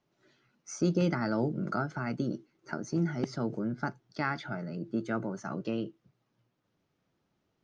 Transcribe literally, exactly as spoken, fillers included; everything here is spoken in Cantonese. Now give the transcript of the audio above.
司機大佬唔該快啲，頭先喺掃管笏加財里跌左部手機